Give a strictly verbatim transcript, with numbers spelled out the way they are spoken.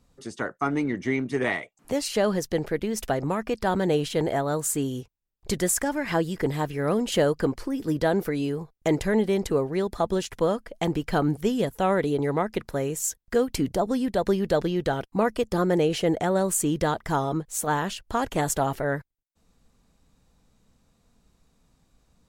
to start funding your dream today. This show has been produced by Market Domination, L L C. To discover how you can have your own show completely done for you and turn it into a real published book and become the authority in your marketplace, go to www.marketdominationllc.com slash podcast offer.